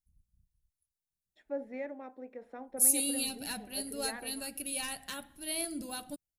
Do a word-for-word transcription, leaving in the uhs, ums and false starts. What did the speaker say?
fazer uma aplicação também Sim, aprendes isso, aprendo, a aprendo a criar, aprendo a